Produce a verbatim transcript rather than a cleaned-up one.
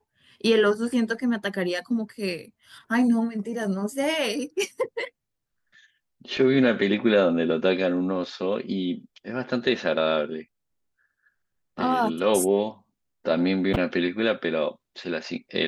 Y el oso siento que me atacaría como que, ay, no, mentiras, no sé. Yo vi una película donde lo atacan un oso y es bastante desagradable. Ah, El lobo, también vi una película, pero se las, eh,